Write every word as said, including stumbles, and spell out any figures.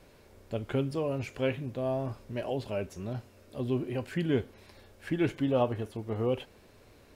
dann können sie auch entsprechend da mehr ausreizen, ne? Also ich habe viele, viele Spieler, habe ich jetzt so gehört,